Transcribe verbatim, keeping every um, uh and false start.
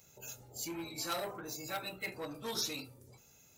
civilizado precisamente conduce